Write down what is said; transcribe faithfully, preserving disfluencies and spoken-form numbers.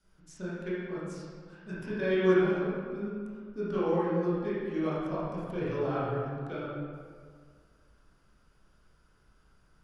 Second ones. And today when I opened the door and looked at you, I thought the fatal hour had come.